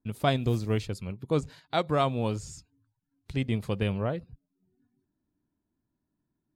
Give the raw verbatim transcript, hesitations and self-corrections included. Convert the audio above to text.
find those righteous men. Because Abraham was pleading for them, right?